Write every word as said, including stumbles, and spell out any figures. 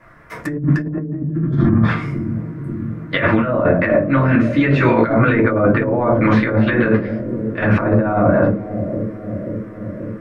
Ja, hundrede. Ja, nu er han fireogtyve år gammel, ikke? Og det overrasker måske også lidt, at han faktisk er...